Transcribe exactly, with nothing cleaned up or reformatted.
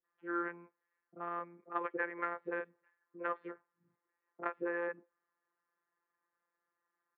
urine. Um, I looked at him and I said, no, sir. I said,